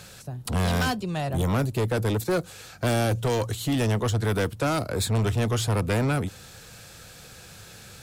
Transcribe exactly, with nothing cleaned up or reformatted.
Ε, γεμάτη μέρα. Γεμάτη και κάτι τελευταίο. Ε, το χίλια εννιακόσια τριάντα επτά, συγγνώμη, το χίλια εννιακόσια σαράντα ένα.